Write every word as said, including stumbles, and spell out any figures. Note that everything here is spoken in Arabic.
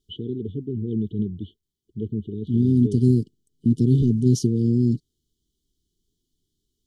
الشعر اللي بحبه هو المتنبي ده كان في العصر اه انت كده انت روح عباسي بقى